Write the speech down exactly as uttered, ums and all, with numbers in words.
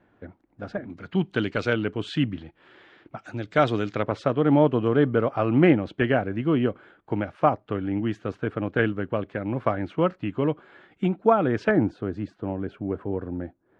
da sempre, tutte le caselle possibili, ma nel caso del trapassato remoto dovrebbero almeno spiegare, dico io, come ha fatto il linguista Stefano Telve qualche anno fa in suo articolo, in quale senso esistono le sue forme.